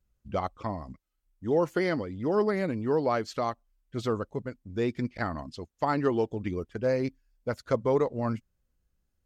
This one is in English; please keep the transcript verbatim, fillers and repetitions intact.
dot com. Your family, your land, and your livestock deserve equipment they can count on. So find your local dealer today. That's Kubota Orange.